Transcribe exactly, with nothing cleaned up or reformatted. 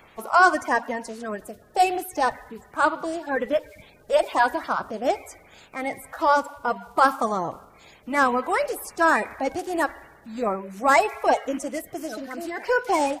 All the tap dancers know it. It's a famous step. You've probably heard of it. It has a hop in it, and it's called a buffalo. Now, we're going to start by picking up your right foot into this position. Come to your coupe.